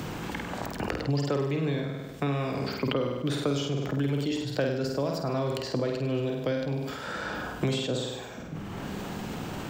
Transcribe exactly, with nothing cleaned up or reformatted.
Мусторубины э, что-то достаточно проблематично стали доставаться, а навыки собаки нужны. Поэтому мы сейчас